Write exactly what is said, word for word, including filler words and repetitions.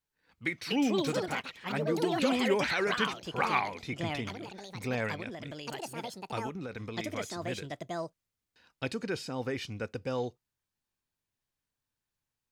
Be true, be true to, to the pack, and, and you will do your, your heritage proud, proud, he continued, glaring at me. I wouldn't let him believe I submitted. I took it as salvation that the bell...